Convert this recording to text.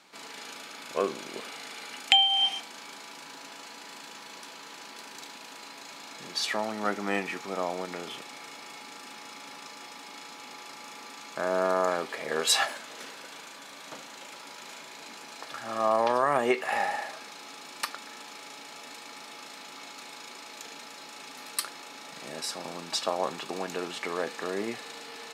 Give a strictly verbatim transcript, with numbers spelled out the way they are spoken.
Whoa. It strongly recommends you put all windows. Uh, who cares? Alright. Yes, I'll install it into the Windows directory.